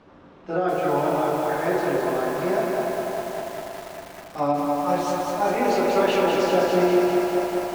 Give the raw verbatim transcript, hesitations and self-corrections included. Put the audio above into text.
that I join, I'm created by here. Um, I, I use a threshold strategy